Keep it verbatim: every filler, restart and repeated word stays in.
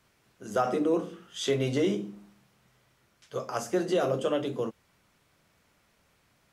জাতিনুর সে নিজেই। তো আজকের যে আলোচনাটি করব